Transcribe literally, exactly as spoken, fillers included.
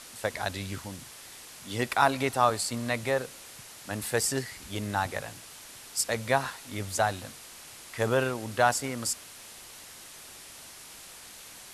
ፈቃድ ይሁን ይህ ቃል ጌታው ሲነገር መንፈስህ ይናገረን ጸጋህ ይብዛልን ክብር ውዳሴ